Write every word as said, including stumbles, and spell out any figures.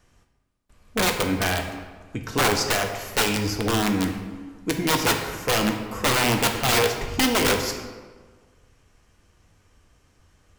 Welcome back. We closed out phase one with music from Crying Guitarist Helios.